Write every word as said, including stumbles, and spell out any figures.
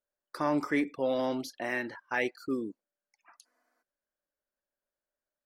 concrete poems, and haiku.